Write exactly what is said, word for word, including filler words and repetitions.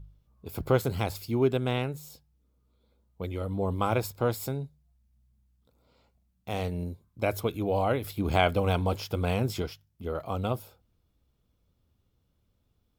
If a person has fewer demands, when you're a more modest person, and that's what you are, if you have don't have much demands, you're you're enough.